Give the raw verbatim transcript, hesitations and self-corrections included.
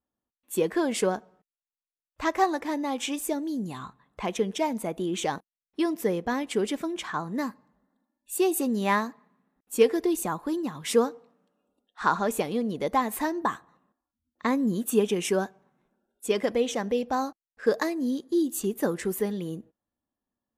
杰克说。他看了看那只笑蜜鸟，它正站在地上，用嘴巴啄着蜂巢呢。谢谢你啊，杰克对小灰鸟说。好好享用你的大餐吧，安妮接着说。杰克背上背包，和安妮一起走出森林。